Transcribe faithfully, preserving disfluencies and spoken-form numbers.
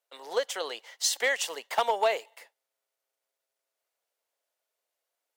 Literally, spiritually, come awake.